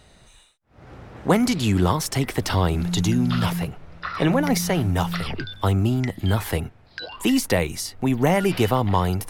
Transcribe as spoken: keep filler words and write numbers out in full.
When did you last take the time to do nothing? And when I say nothing, I mean nothing. These days, we rarely give our mind